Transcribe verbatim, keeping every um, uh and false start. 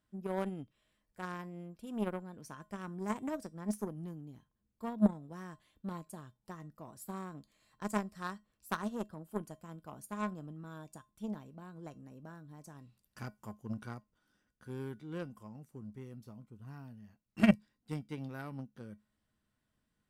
ยนต์การที่มีโรงงานอุตสาหกรรมและนอกจากนั้นส่วนหนึ่งเนี่ยก็มองว่ามาจากการก่อสร้างอาจารย์คะสาเหตุของฝุ่นจากการก่อสร้างเนี่ยมันมาจากที่ไหนบ้างแหล่งไหนบ้างคะอาจารย์ครับขอบคุณครับคือเรื่องของฝุ่น พี เอ็ม สองจุดห้า เนี่ย จริงๆแล้วมันเกิด